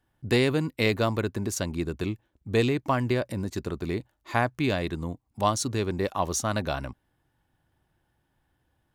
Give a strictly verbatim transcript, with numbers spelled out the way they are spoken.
ദേവൻ ഏകാംബരത്തിന്റെ സംഗീതത്തിൽ ബലെ പാണ്ഡ്യ എന്ന ചിത്രത്തിലെ 'ഹാപ്പി' ആയിരുന്നു വാസുദേവന്റെ അവസാന ഗാനം.